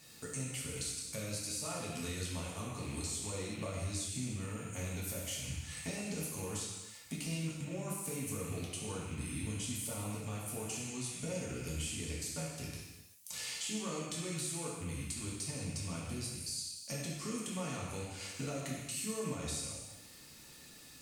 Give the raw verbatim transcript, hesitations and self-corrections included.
interest as decidedly as my uncle was swayed by his humor and affection, and, of course, became more favorable toward me when she found that my fortune was better than she had expected. She wrote to exhort me to attend to my business, and to prove to my uncle that I could cure myself